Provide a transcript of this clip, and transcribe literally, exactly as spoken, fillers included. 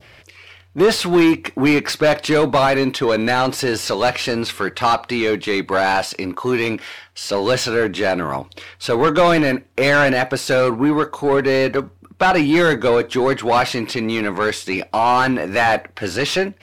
This week, we expect Joe Biden to announce his selections for top D O J brass, including Solicitor General. So we're going to air an episode we recorded about a year ago at George Washington University on that position.